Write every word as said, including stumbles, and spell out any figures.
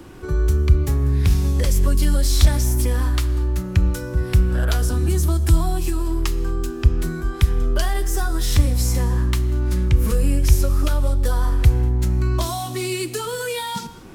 Десь поділось щастя разом із водою, берег залишився, висохла вода.